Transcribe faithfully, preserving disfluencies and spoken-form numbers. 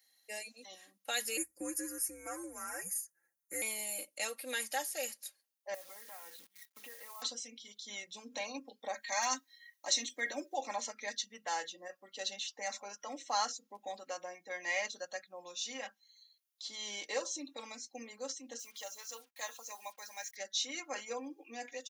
E aí, Sim. fazer coisas assim manuais é, é o que mais dá certo. É verdade. Porque eu acho assim que, que de um tempo pra cá, a gente perdeu um pouco a nossa criatividade, né? Porque a gente tem as coisas tão fácil por conta da, da internet, da tecnologia, que eu sinto, pelo menos comigo, eu sinto assim que às vezes eu quero fazer alguma coisa mais criativa e eu, minha criatividade